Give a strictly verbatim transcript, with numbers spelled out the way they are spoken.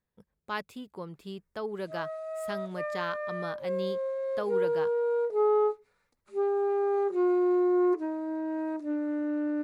ꯄꯥꯊꯤ ꯀꯣꯝꯊꯤ ꯇꯧꯔꯒ ꯁꯪ ꯃꯆꯥ ꯑꯃ ꯑꯅꯤ ꯇꯧꯔꯒ